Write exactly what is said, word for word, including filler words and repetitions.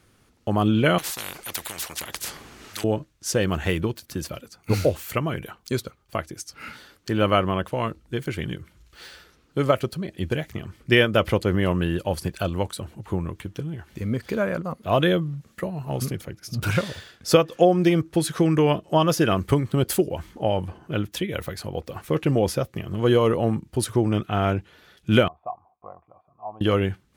Om man löser ett optionskontrakt, då säger man hej då till tidsvärdet. Då mm. offrar man ju det. Just det. Faktiskt. Det lilla värde man har kvar, det försvinner ju. Det är värt att ta med i beräkningen. Det där pratar vi mer om i avsnitt elva också. Optioner och utdelningar. Det är mycket där i elva. Ja, det är bra avsnitt mm. faktiskt. Bra. Så att om din position då, å andra sidan, punkt nummer två av, eller tre är faktiskt av åtta. Först är målsättningen. Och vad gör du om positionen är lönsam? Ja, men gör det